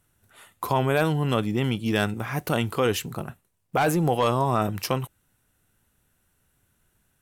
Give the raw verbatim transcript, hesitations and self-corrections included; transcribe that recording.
کاملا اونو نادیده میگیرن و حتی انکارش میکنن. بعضی موقع ها هم چون